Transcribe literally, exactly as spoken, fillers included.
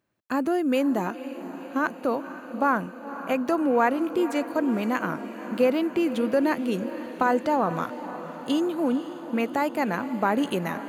ᱟᱫᱚᱭ ᱢᱮᱱᱫᱟ, ᱦᱟᱜ ᱛᱚ ᱵᱟᱝ ᱮᱠᱫᱚᱢ ᱳᱣᱟᱨᱮᱱᱴᱤ ᱡᱮᱠᱷᱚᱱ ᱢᱮᱱᱟᱜᱼᱟ ᱜᱮᱨᱮᱱᱴᱤ ᱡᱩᱫᱟᱹᱱᱟᱜ ᱜᱤᱧ ᱯᱟᱞᱴᱟᱣ ᱟᱢᱟ᱾ ᱤᱧ ᱦᱩᱧ ᱢᱮᱛᱟᱭ ᱠᱟᱱᱟ ᱵᱟᱹᱲᱤᱡ ᱮᱱᱟ᱾